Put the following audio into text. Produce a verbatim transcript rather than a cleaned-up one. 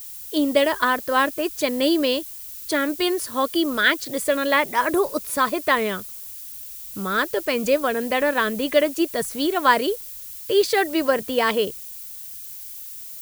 ईंदड़ आर्तवार ते चेन्नई में चैंपियंस हॉकी मैच ॾिसण लाइ ॾाढो उत्साहितु आहियां। मां त पंहिंजे वणंदड़ रांदीगर जी तस्वीर वारी टी-शर्ट बि वरिती आहे।